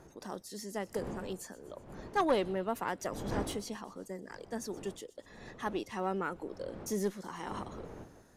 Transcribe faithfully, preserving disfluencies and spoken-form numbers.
葡萄就是再更上一层楼。但我也没办法讲出它确切好喝在哪里，但是我就觉得它比台湾麻古的芝芝葡萄还要好喝。